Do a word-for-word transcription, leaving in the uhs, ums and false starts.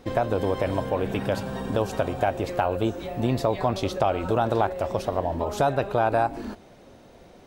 de dur a terme polítiques d'austeritat i estalvi dins el consistori. Durant l'acte, José Ramón Bauzá declara